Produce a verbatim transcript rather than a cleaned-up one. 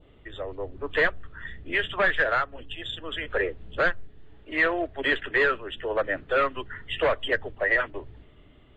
ao longo do tempo, e isso vai gerar muitíssimos empregos, né? E eu, por isso mesmo, estou lamentando, estou aqui acompanhando